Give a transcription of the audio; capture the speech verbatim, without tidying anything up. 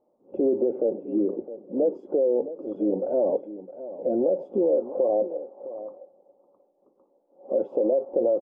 to a different view. Let's go zoom out, and let's do our crop, our select and our